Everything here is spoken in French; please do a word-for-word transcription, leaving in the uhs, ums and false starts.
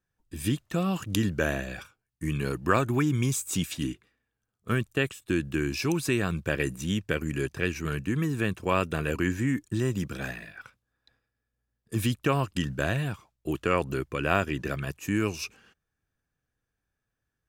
Victor Gilbert, une Broadway mystifiée. Un texte de José-Anne Paradis paru le treize juin deux mille vingt-trois dans la revue Les Libraires. Victor Gilbert, auteur de polar et dramaturge,